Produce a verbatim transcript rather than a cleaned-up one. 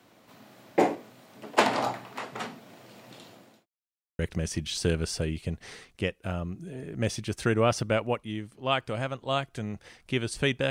direct message service, so you can get um, messages through to us about what you've liked or haven't liked and give us feedback.